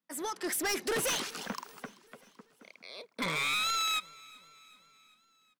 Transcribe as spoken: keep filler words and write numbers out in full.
в сводках своих друзей.